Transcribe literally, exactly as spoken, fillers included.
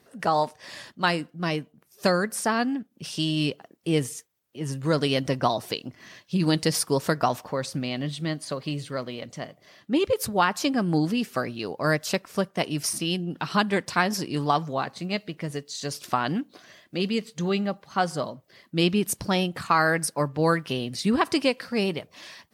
golf. My my third son, he is is really into golfing. He went to school for golf course management, so he's really into it. Maybe it's watching a movie for you or a chick flick that you've seen a hundred times that you love watching it because it's just fun. Maybe it's doing a puzzle. Maybe it's playing cards or board games. You have to get creative.